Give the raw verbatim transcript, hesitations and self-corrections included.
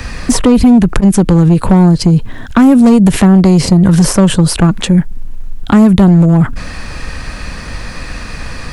Illustrating the principle of equality, I have laid the foundation of the social structure. I have done more.